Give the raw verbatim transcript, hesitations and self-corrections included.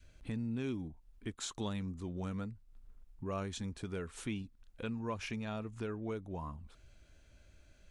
"Hinnu!" exclaimed the women, rising to their feet and rushing out of their wigwams.